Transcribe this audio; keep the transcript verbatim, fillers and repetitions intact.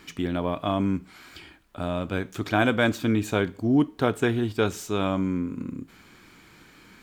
spielen. Aber ähm, äh, bei, für kleine Bands finde ich es halt gut tatsächlich, dass ähm,